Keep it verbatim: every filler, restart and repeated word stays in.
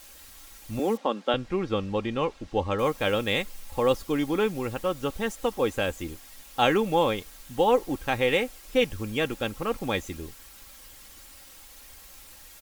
মোৰ সন্তানটোৰ জন্মদিনৰ উপহাৰৰ কাৰণে খৰচ কৰিবলৈ মোৰ হাতত যথেষ্ট পইচা আছিল আৰু মই বৰ উৎসাহেৰে সেই ধুনীয়া দোকানখনত সোমাইছিলোঁ।